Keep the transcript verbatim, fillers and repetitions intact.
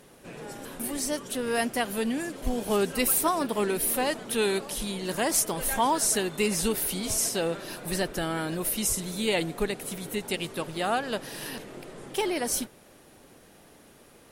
Vous êtes intervenu pour défendre le fait qu'il reste en France des offices. Vous êtes un office lié à une collectivité territoriale. Quelle est la situation ?